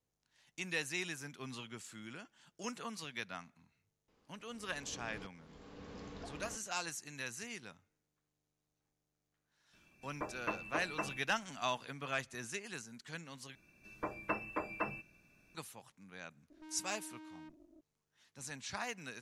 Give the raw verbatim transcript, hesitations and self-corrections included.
In der Seele sind unsere Gefühle und unsere Gedanken und unsere Entscheidungen. So, das ist alles in der Seele. Und äh, weil unsere Gedanken auch im Bereich der Seele sind, können unsere gefochten werden. Zweifel kommen. Das Entscheidende